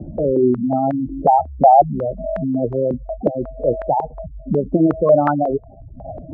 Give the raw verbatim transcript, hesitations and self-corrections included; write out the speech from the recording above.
a non-stop job that never like a stop. The thing is going on, I